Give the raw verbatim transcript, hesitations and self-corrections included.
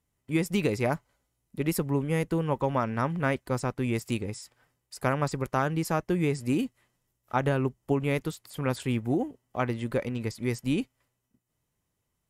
U S D guys ya. Jadi sebelumnya itu nol koma enam naik ke satu U S D guys. Sekarang masih bertahan di satu U S D. Ada loop poolnya itu sembilan belas ribu. Ada juga ini guys U S D.